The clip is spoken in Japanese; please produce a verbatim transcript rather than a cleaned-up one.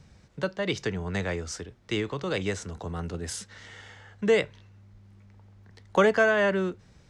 だったり人にお願いをするっていうことがイエスのコマンドです。で、これからやる